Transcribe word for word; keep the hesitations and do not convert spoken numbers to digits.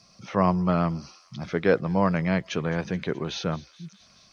from, um, I forget the morning actually, I think it was um,